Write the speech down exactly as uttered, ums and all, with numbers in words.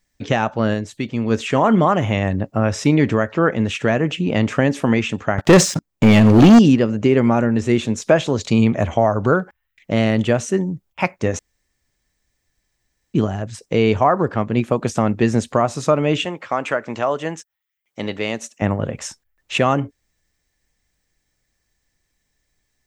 Kaplan, speaking with Sean Monahan, uh, Senior Director in the Strategy and Transformation Practice and lead of the Data Modernization Specialist team at Harbor, and Justin Hectus, Labs, a Harbor company focused on business process automation, contract intelligence, and advanced analytics. Sean?